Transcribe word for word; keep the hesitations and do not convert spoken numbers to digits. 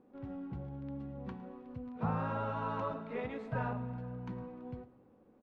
How can you stop